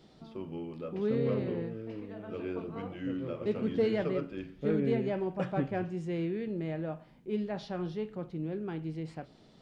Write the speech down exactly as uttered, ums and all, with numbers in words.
Oui. Écoutez, il y avait, je vais vous dire, il y a mon papa qui en disait une, mais alors, il l'a changé continuellement. Il disait ça.